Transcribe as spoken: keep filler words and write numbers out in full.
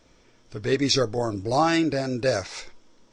The babies are born blind and deaf.